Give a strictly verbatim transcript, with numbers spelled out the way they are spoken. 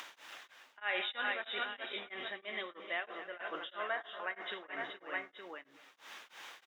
A això li va seguir el llançament europeu de la consola l'any següent.